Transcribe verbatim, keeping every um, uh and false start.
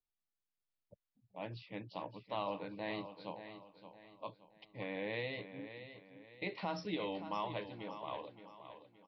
完全找不到的那一种。OK，诶，它是有毛还是没有毛的？